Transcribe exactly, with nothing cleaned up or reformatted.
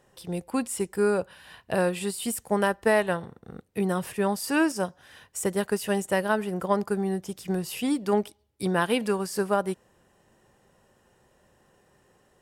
qui m'écoutent, c'est que euh, je suis ce qu'on appelle une influenceuse, c'est-à-dire que sur Instagram, j'ai une grande communauté qui me suit, donc il m'arrive de recevoir des